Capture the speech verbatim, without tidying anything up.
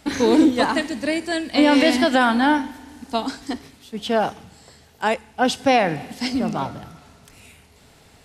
Ja. Wat heeft de drejtën e janë veç Kadrana. Po. Kështu që është perlë kjo babe.